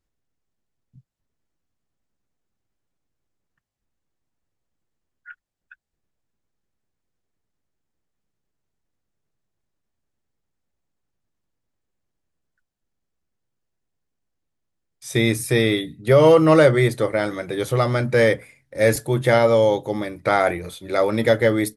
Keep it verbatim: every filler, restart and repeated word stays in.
Sí, sí, yo no la he visto realmente, yo solamente he escuchado comentarios y la única que he visto